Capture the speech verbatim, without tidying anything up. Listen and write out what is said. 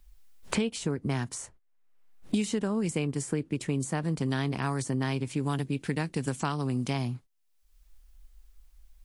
Take short naps. You should always aim to sleep between seven to nine hours a night if you want to be productive the following day.